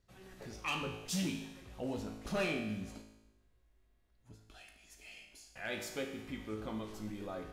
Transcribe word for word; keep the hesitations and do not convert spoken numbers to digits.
Cause I'm a G. I wasn't playing these. I wasn't playing these games. I expected people to come up to me like,